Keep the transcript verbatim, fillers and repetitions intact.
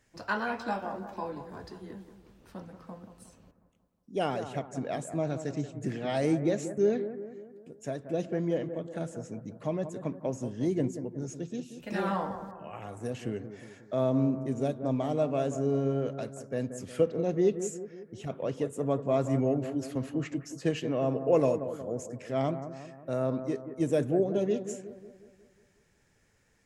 Und Anna, Clara und Pauli heute hier von The Comets. Ja, ich habe zum ersten Mal tatsächlich drei Gäste zeitgleich bei mir im Podcast. Das sind die Comets, ihr kommt aus Regensburg, ist das richtig? Genau. Oh, sehr schön. Ähm, ihr seid normalerweise als Band zu viert unterwegs. Ich habe euch jetzt aber quasi morgen früh vom Frühstückstisch in eurem Urlaub rausgekramt. Ähm, ihr, ihr seid wo unterwegs?